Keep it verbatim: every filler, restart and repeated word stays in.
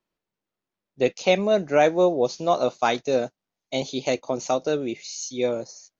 The camel driver was not a fighter, and he had consulted with Sears.